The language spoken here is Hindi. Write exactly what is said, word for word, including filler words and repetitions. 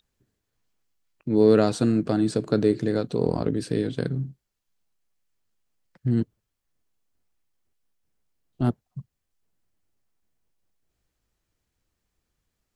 वो राशन पानी सबका देख लेगा तो और भी सही हो जाएगा। हम्म। हाँ।